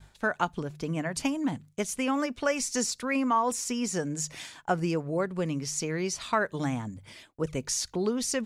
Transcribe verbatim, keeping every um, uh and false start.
for uplifting entertainment. It's the only place to stream all seasons of the award-winning series Heartland with exclusive